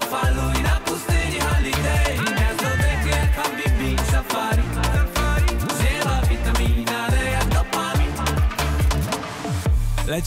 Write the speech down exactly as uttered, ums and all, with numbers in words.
Falui na pustyni Holiday, miasto dekle jak Habibi Safari. Wzięła witamina D jak dopamina.